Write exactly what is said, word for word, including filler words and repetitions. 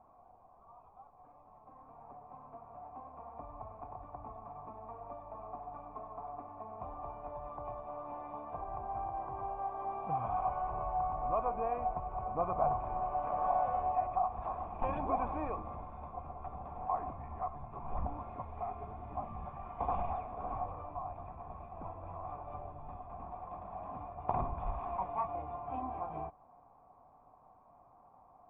Another day, another battlefield. Get into the field. I'd be happy to lose your path. Attackers incoming.